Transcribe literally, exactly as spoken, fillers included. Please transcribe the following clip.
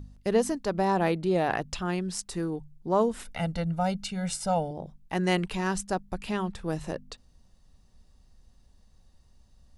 It isn't a bad idea at times to loaf and invite your soul, and then cast up account with it.